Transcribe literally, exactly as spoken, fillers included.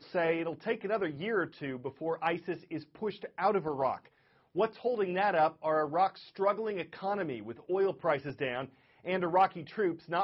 say it'll take another year or two before ISIS is pushed out of Iraq. What's holding that up are Iraq's struggling economy with oil prices down and Iraqi troops not